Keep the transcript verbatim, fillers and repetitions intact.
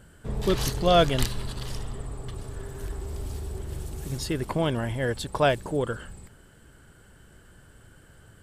flip the plug and you can see the coin right here. It's a clad quarter.